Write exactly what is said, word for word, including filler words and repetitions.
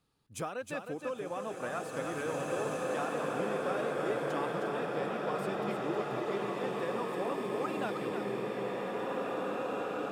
જ્યારે તે ફોટો લેવાનો પ્રયાસ કરી રહ્યો હતો, ત્યારે અભિનેતાએ એક ચાહકને તેની પાસેથી દૂર ધકેલીને તેનો ફોન તોડી નાખ્યો.